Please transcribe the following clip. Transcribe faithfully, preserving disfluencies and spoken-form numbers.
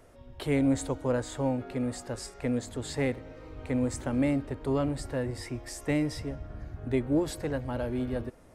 Que nuestro corazón, que, nuestras, que nuestro ser, que nuestra mente, toda nuestra existencia deguste las maravillas de